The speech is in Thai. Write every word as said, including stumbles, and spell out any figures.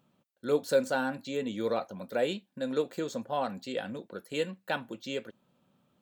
ลูกเซินซานเจียนิยุรัฐมนตรีหนึ่งลูกคิวสมพรเจียอนุประเทศกัมพูชี